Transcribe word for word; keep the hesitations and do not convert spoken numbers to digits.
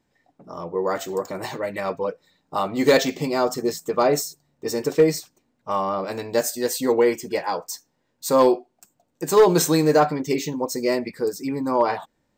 Uh, where we're actually working on that right now, but um, you can actually ping out to this device, this interface, uh, and then that's that's your way to get out. So it's a little misleading, the documentation, once again, because even though I